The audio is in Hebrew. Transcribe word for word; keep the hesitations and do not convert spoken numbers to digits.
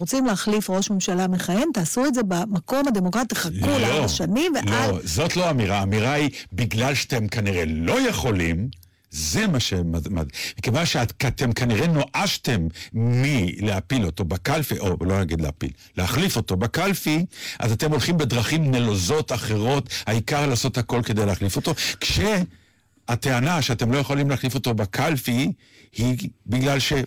רוצים להחליף ראש ממשלה מכהן, תעשו את זה במקום הדמוקרטי, תחכו לארבע שנים, לא, זאת לא אמירה, האמירה היא, בגלל שאתם כנראה לא יכולים, זה מה שמדמד, מכיוון שאתם כנראה נואשתם מלהפיל אותו בקלפי, או לא נגיד להפיל, להחליף אותו בקלפי, אז אתם הולכים בדרכים נלוזות אחרות, העיקר לעשות הכל כדי להחליף אותו, כשהטענה שאתם לא יכולים להחליף אותו בקלפי, היא בגלל ש...